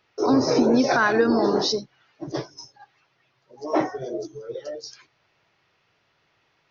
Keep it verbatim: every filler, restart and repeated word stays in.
On finit par le manger.